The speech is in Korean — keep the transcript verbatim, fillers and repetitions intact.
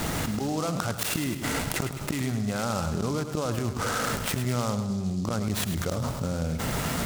뭐랑 같이 곁들이느냐, 이게 또 아주 중요한 거 아니겠습니까? 예.